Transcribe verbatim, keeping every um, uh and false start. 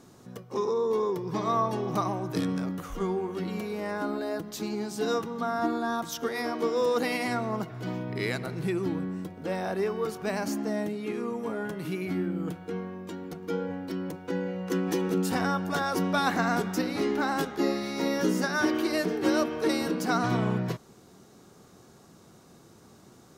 Oh, oh, oh, then the cruel realities of my life scrambled in, and I knew that it was best that you weren't here. Time flies by day by day as I get nothing done.